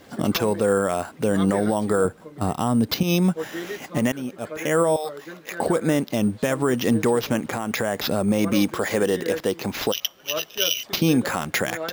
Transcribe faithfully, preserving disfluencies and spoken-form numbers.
until they're uh, they're no longer uh, on the team, and any apparel, equipment, and beverage endorsement contracts uh, may be prohibited if they conflict with team contract.